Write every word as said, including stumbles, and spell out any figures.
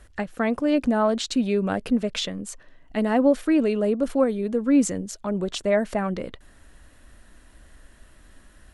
I frankly acknowledge to you my convictions, and I will freely lay before you the reasons on which they are founded.